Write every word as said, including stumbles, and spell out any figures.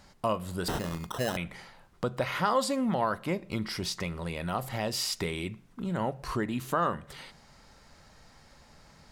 of the same coin. But the housing market, interestingly enough, has stayed, you know, pretty firm.